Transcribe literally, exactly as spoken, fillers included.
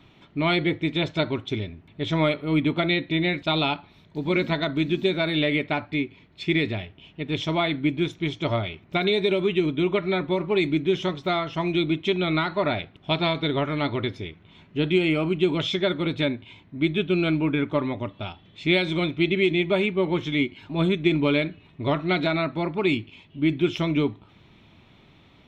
নয় ব্যক্তি চেষ্টা করছিলেন। এ সময় ওই দোকানে টিনের চালা উপরে থাকা বিদ্যুতের তারে লেগে তারটি ছিঁড়ে যায়, এতে সবাই বিদ্যুৎস্পৃষ্ট হয়। স্থানীয়দের অভিযোগ, দুর্ঘটনার পরপরই বিদ্যুৎ সংস্থা সংযোগ বিচ্ছিন্ন না করায় হতাহতের ঘটনা ঘটেছে। যদিও এই অভিযোগ অস্বীকার করেছেন বিদ্যুৎ উন্নয়ন বোর্ডের কর্মকর্তা। সিরাজগঞ্জ পিডিবি নির্বাহী প্রকৌশলী মহিউদ্দিন বলেন, ঘটনা জানার পরপরই বিদ্যুৎ সংযোগ